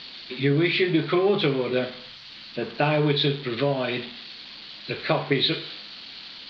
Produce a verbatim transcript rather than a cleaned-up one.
You issued a court order that they were to provide the copies